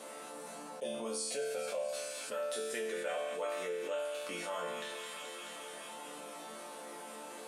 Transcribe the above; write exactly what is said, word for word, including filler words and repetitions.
It was difficult not to think about what he had left behind.